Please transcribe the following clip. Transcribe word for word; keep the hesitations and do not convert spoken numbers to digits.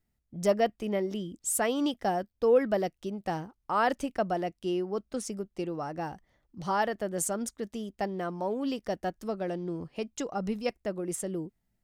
ಜಗತ್ತಿನಲ್ಲಿ ಸೈನಿಕ ತೋಳ್ಬಲಕ್ಕಿಂತ ಆರ್ಥಿಕ ಬಲಕ್ಕೆ ಒತ್ತು ಸಿಗುತ್ತಿರುವಾಗ ಭಾರತದ ಸಂಸ್ಕೃತಿ ತನ್ನ ಮೌಲಿಕ ತತ್ವಗಳನ್ನು ಹೆಚ್ಚು ಅಭಿವ್ಯಕ್ತಗೊಳಿಸಲು